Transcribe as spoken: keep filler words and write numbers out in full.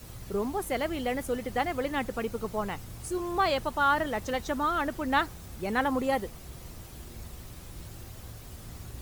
ரொம்ப செலவு இல்லைன்னு சொல்லிட்டு தானே வெளிநாட்டு படிப்புக்கு போனேன். சும்மா எப்ப பாரு லட்ச லட்சமா அனுப்புனா என்னால முடியாது.